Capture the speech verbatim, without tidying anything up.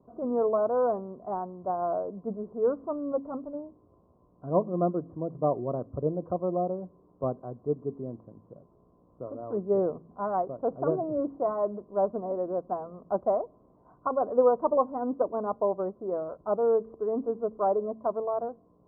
in your letter, and, and uh, did you hear from the company? I don't remember too much about what I put in the cover letter, but I did get the internship. So Good that for was you. All right, so something you said resonated with them. Okay. How about, there were a couple of hands that went up over here. Other experiences with writing a cover letter?